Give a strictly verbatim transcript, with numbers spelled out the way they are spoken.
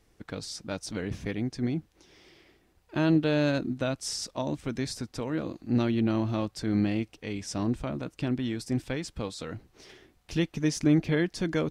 because that's very fitting to me. And uh, that's all for this tutorial. Now you know how to make a sound file that can be used in FacePoser. Click this link here to go